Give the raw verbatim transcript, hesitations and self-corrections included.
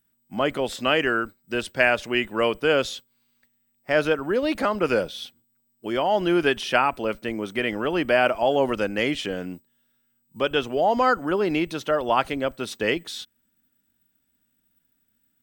Michael Snyder this past week wrote this: has it really come to this? We all knew that shoplifting was getting really bad all over the nation, but does Walmart really need to start locking up the stakes?